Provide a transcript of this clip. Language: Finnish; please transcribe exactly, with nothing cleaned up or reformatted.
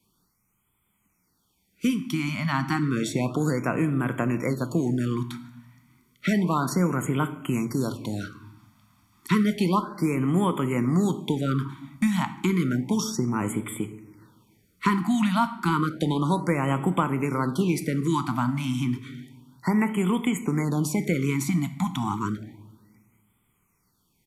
Hinkki ei enää tämmöisiä puheita ymmärtänyt eikä kuunnellut. Hän vaan seurasi lakkien kiertoa. Hän näki lakkien muotojen muuttuvan yhä enemmän pussimaisiksi. Hän kuuli lakkaamattoman hopea- ja kuparivirran kilisten vuotavan niihin. Hän näki rutistuneiden setelien sinne putoavan.